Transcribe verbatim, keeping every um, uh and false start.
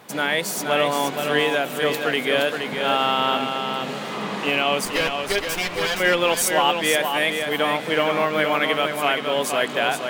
It's nice, let alone three. That feels pretty good. Um, you know, it's good. Good team win. We were a little sloppy, I think. We don't we don't normally want to give up five goals like that.